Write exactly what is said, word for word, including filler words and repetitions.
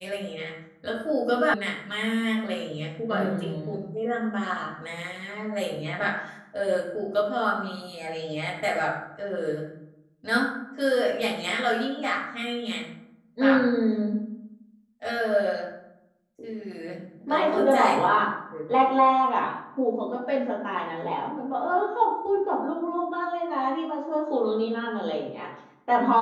อะไรอย่างเงี้ย แล้วครูก็แบบหนักมาก อะไรอย่างเงี้ย ครูอืบอกจริง ๆ ครูไมม ่ได้ลำบากนะ อะไรอย่างเงี้ย แบบ เออ ครูก็พอมี อะไรอย่างเงี้ย แต่แบบ เออ เนาะ คืออย่างเงี้ยเรายิ่งอยากให้ไง อืแบบ ม เออ คือเรไมา่ เขค้าือจใะจ บอกว่า อือ แรก ๆ อะ ครูเขาก็เป็นสไตล์นั้นแหละ เหมือนแบบ "เออ ขอบคุณแบบลูก ๆ มากเลยนะที่มาช่วยครู" นู่นนี่นั่น อะไรอย่างเงี้ย แต่พอ